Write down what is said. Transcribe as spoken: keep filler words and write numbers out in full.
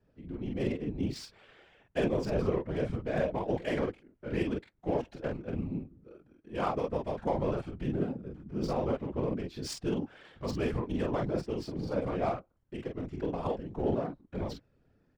Ik doe niet mee in Nice. En dan zijn ze er ook nog even bij, maar ook eigenlijk redelijk kort. En, en ja, dat, dat, dat kwam wel even binnen. De zaal werd ook wel een beetje stil. Maar ze bleven ook niet heel lang bij stil. Ze zeiden van ja, ik heb mijn titel behaald in Kona. En als